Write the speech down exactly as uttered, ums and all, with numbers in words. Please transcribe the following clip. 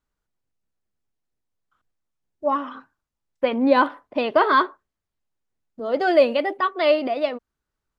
Wow, xịn vậy thiệt á hả? Gửi tôi liền cái TikTok đi để về